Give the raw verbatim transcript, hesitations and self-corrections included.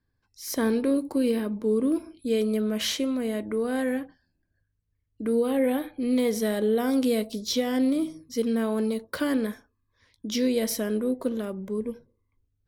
Sanduku ya buluu yenye mashimo ya duara, duara nne za rangi ya kijani zinaonekana juu ya sanduku la buluu.